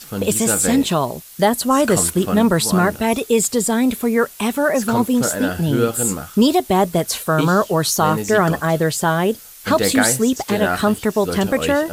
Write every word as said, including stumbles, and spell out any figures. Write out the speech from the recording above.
von is dieser essential. Welt. That's why the Sleep Number Smart Bed is designed for your ever-evolving sleep needs. Need a bed that's firmer or softer on either side? Helps you sleep at a comfortable temperature?